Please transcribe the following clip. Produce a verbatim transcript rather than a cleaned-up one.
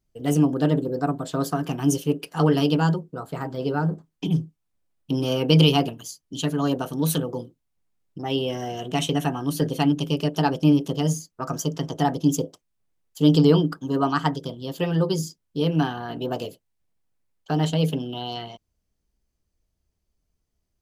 لازم المدرب اللي بيدرب برشلونه سواء كان هانزي فليك او اللي هيجي بعده لو في حد هيجي بعده ان بدري يهاجم. بس انا شايف ان هو يبقى في النص الهجومي، ما يرجعش يدافع مع نص الدفاع. انت كده كده بتلعب اتنين ارتكاز رقم ستة، انت بتلعب اتنين ستة. فرينكي دي يونج بيبقى مع حد تاني، يا فريمين لوبيز يا اما بيبقى جافي. فانا شايف ان